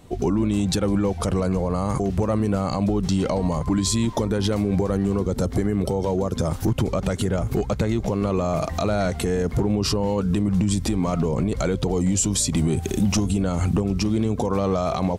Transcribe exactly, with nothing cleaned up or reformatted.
olu ni jarabilaw karila ɲɔgɔn na o bɔra min na an b'o di aw ma. Polisi contingent mun bɔra ɲɔnɔ ka taa pemi mɔgɔw ka wari ta u tun atakira. O ataki kɔnɔna la ala y'a kɛ promotion deux mille douze te maa dɔ ni ale tɔgɔ Yusuf Sidibe jogina donc joginin kɔrɔla la a ma